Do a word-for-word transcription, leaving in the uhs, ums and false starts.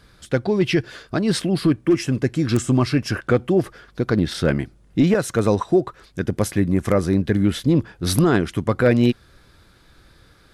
Стаковича они слушают точно таких же сумасшедших котов, как они сами. И я, сказал Хок, это последняя фраза интервью с ним, знаю, что пока они...